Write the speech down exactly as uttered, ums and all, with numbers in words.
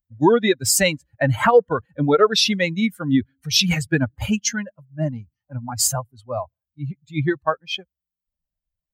worthy of the saints, and help her in whatever she may need from you, for she has been a patron of many and of myself as well. Do you, do you hear partnership?